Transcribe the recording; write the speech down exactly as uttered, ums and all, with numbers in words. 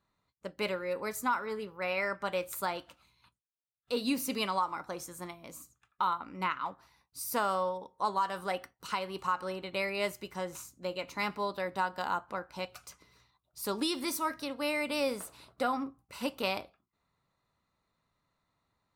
the Bitterroot, where it's not really rare, but it's like, it used to be in a lot more places than it is um, now. So a lot of like highly populated areas, because they get trampled or dug up or picked. So leave this orchid where it is. Don't pick it.